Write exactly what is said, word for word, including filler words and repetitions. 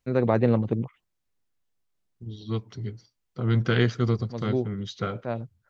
عندك بعدين لما تكبر. بالظبط كده. طب انت ايه خططك طيب في مظبوط. المستقبل؟ فعلا.